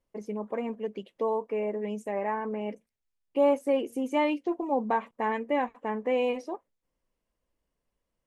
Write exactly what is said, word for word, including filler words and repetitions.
sino por ejemplo TikTokers o Instagramers, que se, sí se ha visto como bastante, bastante eso.